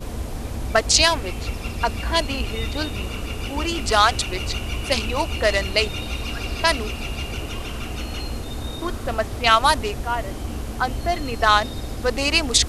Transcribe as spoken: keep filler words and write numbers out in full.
ਬੱਚਿਆਂ ਵਿੱਚ ਅੱਖਾਂ ਦੀ ਹਿਲਜੁਲ ਦੀ ਪੂਰੀ ਜਾਂਚ ਵਿੱਚ ਸਹਿਯੋਗ ਕਰਨ ਲਈ ਤੁਹਾਨੂੰ ਕੁਝ ਸਮੱਸਿਆਵਾਂ ਦੇ ਕਾਰਨ ਅੰਤਰ ਨਿਦਾਨ ਵਧੇਰੇ ਮੁਸ਼ਕਲ